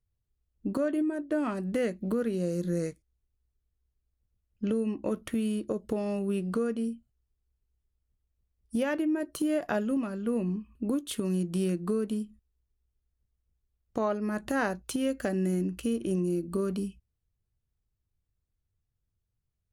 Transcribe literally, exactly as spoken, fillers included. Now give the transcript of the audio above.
Godi madongo adek gurye i rek lum otwi opong wi godi yadi ma tye alum alum gucung i dye godi pol matar tye ka nen ki i nge godi.